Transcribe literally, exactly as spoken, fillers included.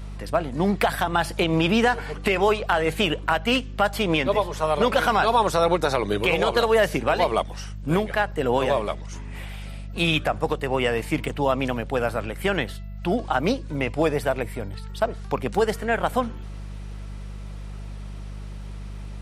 ¿vale? Nunca jamás en mi vida te voy a decir a ti, Pachi, mientes. No vamos a dar Nunca jamás. No vamos a dar vueltas a lo mismo. Que no, no te lo voy a decir, ¿vale? No hablamos. Nunca Venga, te lo voy a decir. hablamos. Y tampoco te voy a decir que tú a mí no me puedas dar lecciones. Tú a mí me puedes dar lecciones, ¿sabes? Porque puedes tener razón.